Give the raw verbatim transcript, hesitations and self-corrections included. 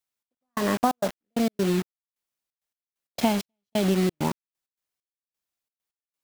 นะก็แบบเล่นดินใช่ใช่ดินเหนียว